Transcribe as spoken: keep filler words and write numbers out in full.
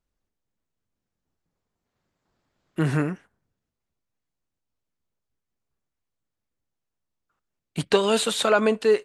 Ujú. Y todo eso solamente